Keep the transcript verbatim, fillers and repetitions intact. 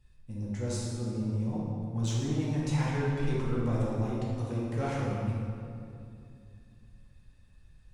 in the dress of a menial, was reading a tattered paper by the light of a guttering